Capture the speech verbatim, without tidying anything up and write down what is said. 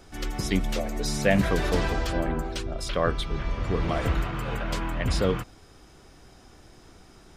It seems like the central focal point uh, starts with poor light. Uh, and so